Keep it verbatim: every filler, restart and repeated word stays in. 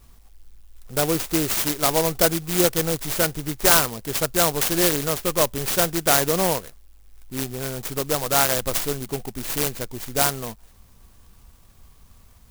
da voi stessi la volontà di Dio che noi ci santifichiamo e che sappiamo possedere il nostro corpo in santità ed onore. Quindi noi non ci dobbiamo dare alle passioni di concupiscenza a cui si danno